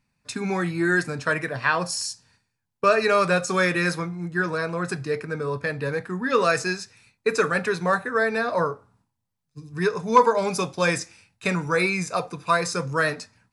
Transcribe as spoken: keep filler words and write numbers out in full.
two more years and then try to get a house. But, you know, that's the way it is when your landlord's a dick in the middle of a pandemic who realizes it's a renter's market right now, or real, whoever owns the place can raise up the price of rent